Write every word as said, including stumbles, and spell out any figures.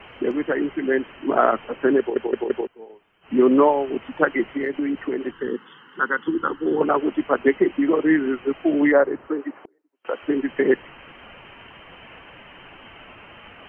which are implement uh, sustainable. You know, which target here doing twenty thirty. Like I told you, now which per decade, you know, we are at twenty twenty, twenty thirty.